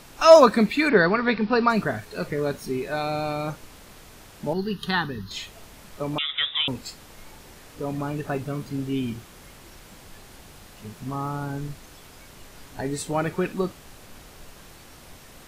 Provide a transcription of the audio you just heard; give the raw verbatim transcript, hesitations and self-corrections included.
Oh, a computer! I wonder if I can play Minecraft. Okay, let's see. Uh, moldy cabbage. Don't mind. Don't mind if I don't indeed. Okay, come on. I just want to quit look.